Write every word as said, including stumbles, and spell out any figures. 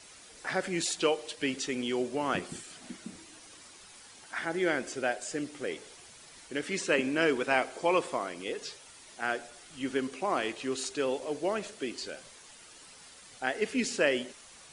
Have you stopped beating your wife? How do you answer that simply? You know, if you say no without qualifying it, uh, you've implied you're still a wife beater. Uh, if you say